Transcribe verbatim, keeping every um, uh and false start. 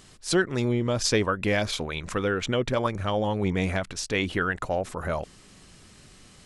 Certainly we must save our gasoline, for there is no telling how long we may have to stay here and call for help.